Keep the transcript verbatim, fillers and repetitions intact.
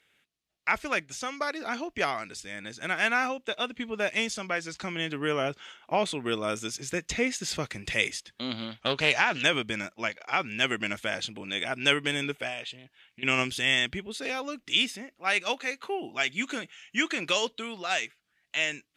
I feel like the somebody, I hope y'all understand this. And I, and I hope that other people that ain't somebody's that's coming in to realize, also realize this, is that taste is fucking taste. Mm-hmm. Okay? I've never been a, like, I've never been a fashionable nigga. I've never been into fashion. You know what I'm saying? People say I look decent. Like, okay, cool. Like, you can, you can go through life and